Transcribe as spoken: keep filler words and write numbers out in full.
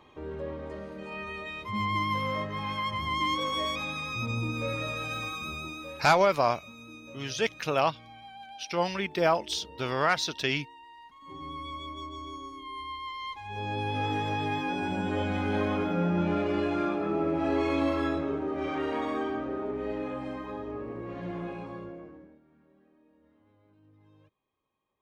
However, Ruzicka strongly doubts the veracity